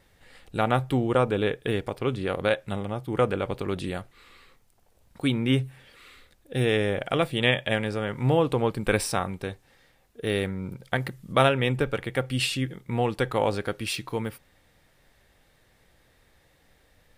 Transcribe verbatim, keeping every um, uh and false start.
la natura delle eh, patologie, vabbè, la natura della patologia. Quindi eh, alla fine è un esame molto molto interessante, eh, anche banalmente perché capisci molte cose, capisci come